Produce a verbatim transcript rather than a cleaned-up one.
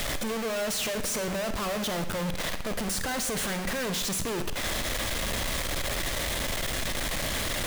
Theodora stroked Saber apologetically, but could scarcely find courage to speak.